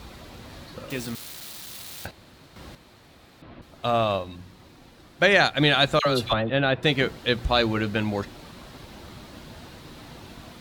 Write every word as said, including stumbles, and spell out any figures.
So. Gives him. Um, but yeah, I mean, I thought it was fine, and I think it, it probably would have been more